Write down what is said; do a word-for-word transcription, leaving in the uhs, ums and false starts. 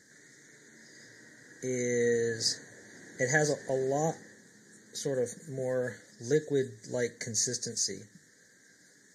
is it has a, a lot sort of more liquid-like consistency.